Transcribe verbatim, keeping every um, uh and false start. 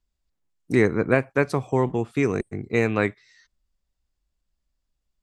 Yeah, that, that that's a horrible feeling. And like